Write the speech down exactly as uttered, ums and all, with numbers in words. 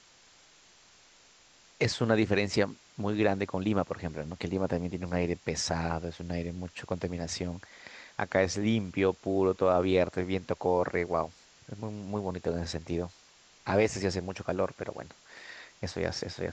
Es una diferencia muy grande con Lima, por ejemplo, ¿no? Que Lima también tiene un aire pesado, es un aire mucho contaminación. Acá es limpio, puro, todo abierto, el viento corre, wow. Es muy, muy bonito en ese sentido. A veces sí hace mucho calor, pero bueno, eso ya, es- eso ya